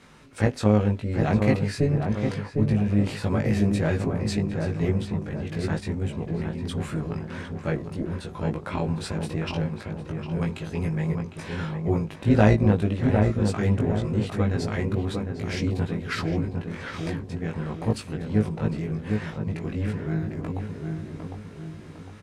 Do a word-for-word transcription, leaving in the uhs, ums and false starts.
Fettsäuren, die langkettig sind und die natürlich sagen wir, essentiell für uns sind, also lebensnotwendig. Das heißt, die müssen wir ohnehin zuführen, weil die unser Körper kaum selbst herstellen kann, nur in geringen Mengen. Und die leiden natürlich auch das Eindosen nicht, weil das Eindosen geschieht natürlich schonend. Sie werden nur kurz frittiert und dann eben mit Olivenöl über